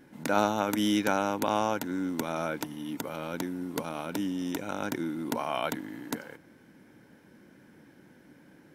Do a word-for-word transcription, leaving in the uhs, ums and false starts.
ダビダワルワリワルワリアルワル